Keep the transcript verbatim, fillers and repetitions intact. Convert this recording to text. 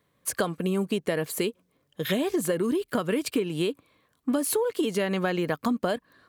کمپنیوں کی طرف سے غیر ضروری کوریج کے لیے وصول کی جانے والی رقم پر